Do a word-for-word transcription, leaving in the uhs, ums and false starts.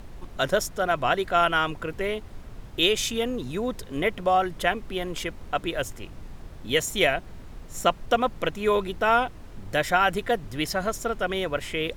अधस्तनबालिकानां कृते Asian youth netball championship अपि अस्ति, यस्य सप्तमप्रतियोगिता दशाधिकद्विसहस्रतमे वर्षे